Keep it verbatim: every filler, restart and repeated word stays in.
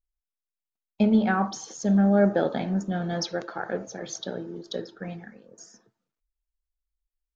In the Alps, similar buildings, known as riccards, are still used as granaries.